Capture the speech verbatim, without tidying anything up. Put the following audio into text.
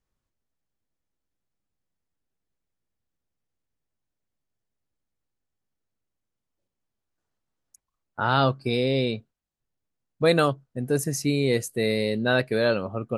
Ah, ok. Bueno, entonces sí, este, nada que ver a lo mejor con